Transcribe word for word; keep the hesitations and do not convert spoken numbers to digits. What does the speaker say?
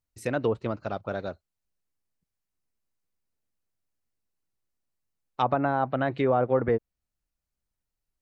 इससे ना दोस्ती मत खराब करा कर। अपना अपना क्यू आर कोड भेज।